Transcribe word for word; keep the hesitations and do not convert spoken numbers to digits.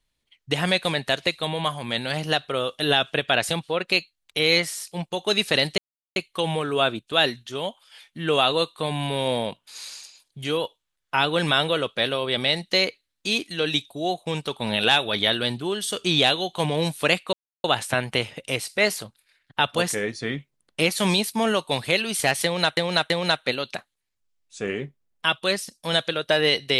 Déjame comentarte cómo más o menos es la, pro- la preparación porque es un poco diferente como lo habitual. Yo lo hago como yo hago el mango, lo pelo obviamente y lo licúo junto con el agua, ya lo endulzo y hago como un fresco bastante espeso. Ah, Ok, pues sí, eso mismo lo congelo y se hace una, una, una pelota. sí. Ah, pues una pelota de,